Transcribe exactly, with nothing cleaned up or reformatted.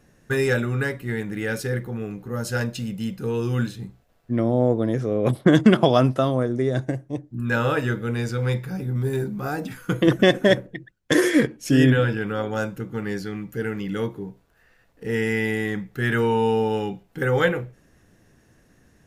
Media luna que vendría a ser como un croissant chiquitito dulce. No, con eso no aguantamos el día. No, yo con eso me caigo y me desmayo. Sí, no, Sí, yo no aguanto con eso, pero ni loco. Eh, pero, pero bueno.